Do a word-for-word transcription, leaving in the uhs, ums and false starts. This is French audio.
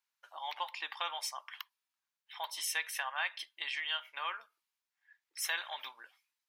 remportent l'épreuve en simple, František Čermák et Julien Knowles celle en double.